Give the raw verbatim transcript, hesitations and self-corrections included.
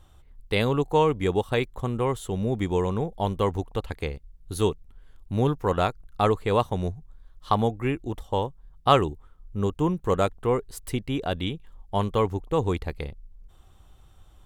তেওঁলোকৰ ব্যৱসায়িক খণ্ডৰ চমু বিৱৰণো অন্তৰ্ভুক্ত থাকে, য'ত মূল প্ৰডাক্ট আৰু সেৱাসমূহ, সামগ্ৰীৰ উৎস, আৰু নতুন প্ৰডাক্টৰ স্থিতি আদি অন্তৰ্ভুক্ত হৈ থাকে।